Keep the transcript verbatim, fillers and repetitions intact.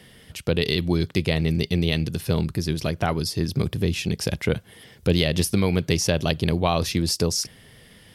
But it, it worked again in the in the end of the film because it was like that was his motivation, et cetera. But yeah, just the moment they said like, you know, while she was still